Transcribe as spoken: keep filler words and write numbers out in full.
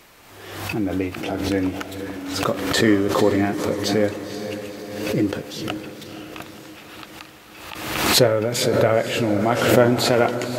And the lead plugs in. It's got two recording outputs here, inputs. So that's a directional microphone setup.